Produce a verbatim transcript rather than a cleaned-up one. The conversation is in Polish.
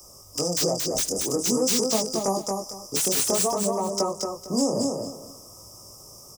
Urodziłeś się tak, tak, tak, jesteś skażony na to. Nie.